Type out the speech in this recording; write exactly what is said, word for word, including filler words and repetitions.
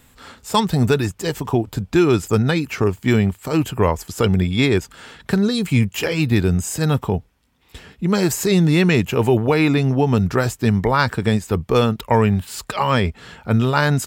Something that is difficult to do, as the nature of viewing photographs for so many years can leave you jaded and cynical. You may have seen the image of a wailing woman dressed in black against a burnt orange sky and landscape